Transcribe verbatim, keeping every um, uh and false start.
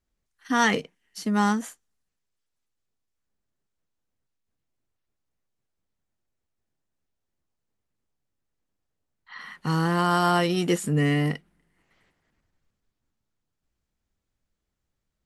はい、します。ああ、いいですね。